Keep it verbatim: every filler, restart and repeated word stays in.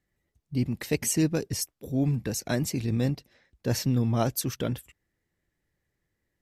Neben Quecksilber ist Brom das einzige Element, das im Normalzustand